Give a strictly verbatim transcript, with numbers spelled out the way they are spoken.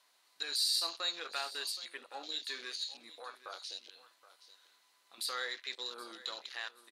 There's something about this, you can only do this in the Orcbox engine. I'm sorry, people who don't have